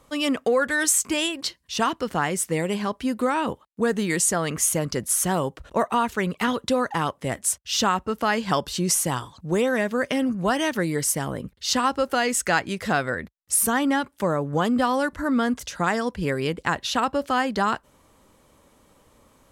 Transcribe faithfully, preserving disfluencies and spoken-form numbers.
million orders stage? Shopify's there to help you grow. Whether you're selling scented soap or offering outdoor outfits, Shopify helps you sell. Wherever and whatever you're selling, Shopify's got you covered. Sign up for a one dollar per month trial period at shopify dot com.